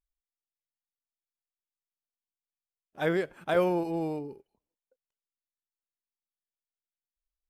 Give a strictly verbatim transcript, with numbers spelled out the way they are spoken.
Aí, aí o,